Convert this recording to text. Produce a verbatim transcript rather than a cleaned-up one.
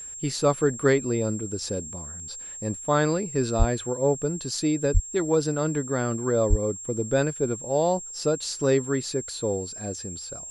He suffered greatly under the said barns, and finally his eyes were opened to see that there was an underground railroad for the benefit of all such slavery-sick souls as himself.